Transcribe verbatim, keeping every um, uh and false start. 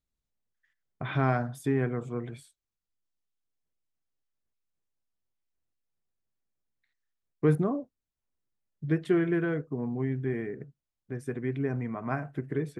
Ajá, sí, a los roles. Pues no, de hecho él era como muy de, de servirle a mi mamá, ¿tú crees?